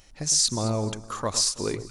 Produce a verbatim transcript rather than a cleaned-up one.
has smiled crossly.